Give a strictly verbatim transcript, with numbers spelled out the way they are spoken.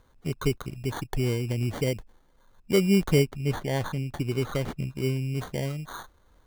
It quickly disappeared, and he said, "Will you take Miss Ashton to the assessment room, Miss Ellen?"